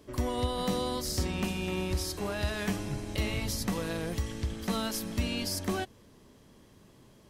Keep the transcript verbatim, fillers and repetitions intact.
Equals C squared, A squared, plus B squared.